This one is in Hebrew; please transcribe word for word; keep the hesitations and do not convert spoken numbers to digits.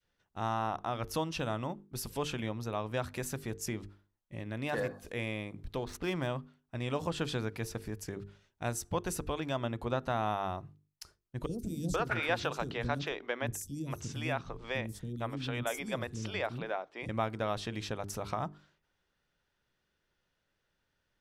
הרצון שלנו, בסופו של יום, זה להרוויח כסף יציב. נניח בתור סטרימר, אני לא חושב שזה כסף יציב. אז פה תספר לי גם על נקודת ה... נקודת הראייה שלך כאחד שבאמת מצליח, וגם אפשרי להגיד גם הצליח לדעתי, בהגדרה שלי של הצלחה.